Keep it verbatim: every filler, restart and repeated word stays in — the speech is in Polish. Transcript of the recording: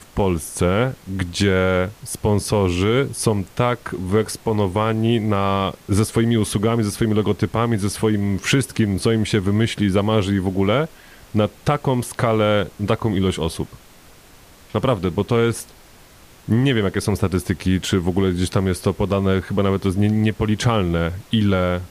w Polsce, gdzie sponsorzy są tak wyeksponowani na, ze swoimi usługami, ze swoimi logotypami, ze swoim wszystkim, co im się wymyśli, zamarzy i w ogóle, na taką skalę, na taką ilość osób. Naprawdę, bo to jest... Nie wiem, jakie są statystyki, czy w ogóle gdzieś tam jest to podane, chyba nawet to jest nie, niepoliczalne, ile